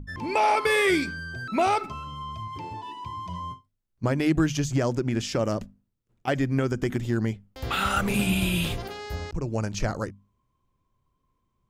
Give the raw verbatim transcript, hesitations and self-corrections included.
Mommy! Mom? My neighbors just yelled at me to shut up. I didn't know that they could hear me. Mommy! Put a one in chat right.